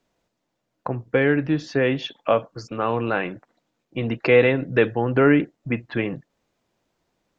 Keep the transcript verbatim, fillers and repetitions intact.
Compare the usage of snow line, indicating the boundary between.